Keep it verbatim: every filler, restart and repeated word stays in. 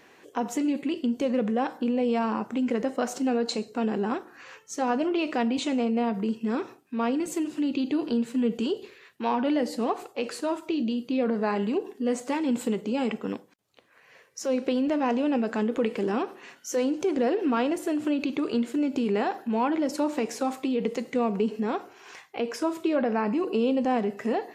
Absolutely இன்டெகிரபிளா இல்லையா அப்படிங்கிறத first நம்ம செக் பண்ணலாம். ஸோ அதனுடைய கண்டிஷன் என்ன அப்படின்னா, minus infinity to infinity modulus of X of D டிடியோட value less than இன்ஃபினிட்டியாக இருக்கணும். ஸோ இப்போ இந்த வேல்யூவை நம்ம கண்டுபிடிக்கலாம். So integral minus infinity to இன்ஃபினிட்டியில் modulus of X of D எடுத்துக்கிட்டோம் அப்படின்னா எக்ஸ் ஆஃப் டியோட வேல்யூ ஏன்னு தான் இருக்குது.